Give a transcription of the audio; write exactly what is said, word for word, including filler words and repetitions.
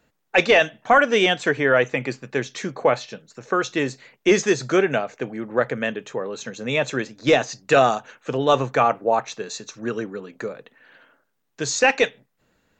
Again, part of the answer here, I think, is that there's two questions. The first is, is this good enough that we would recommend it to our listeners? And the answer is yes, duh. For the love of God, watch this. It's really, really good. The second